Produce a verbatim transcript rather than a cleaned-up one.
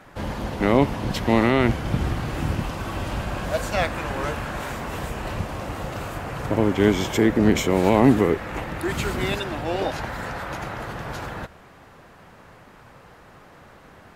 No? What's going on? That's not gonna work. Apologize it's taking me so long, but... Reach your hand in the hole.